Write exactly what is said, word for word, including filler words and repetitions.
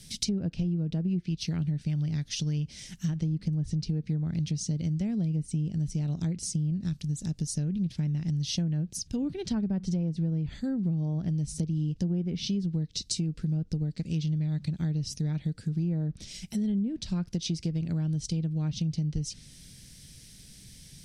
to a K U O W feature on her family, actually, uh, that you can listen to if you're more interested in their legacy and the Seattle art scene after this episode. You can find that in the show notes. But what we're going to talk about today is really her role in the city, the way that she's worked to promote the work of Asian American artists throughout her career, and then a new talk that she's giving around the state of Washington this year.